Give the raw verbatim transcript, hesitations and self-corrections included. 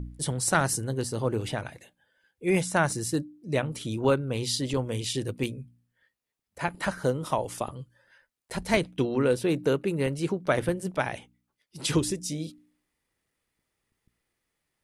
是从 SARS 那个时候留下来的，因为 SARS 是量体温没事就没事的病，它它很好防，它太毒了，所以得病人几乎百分之百九十几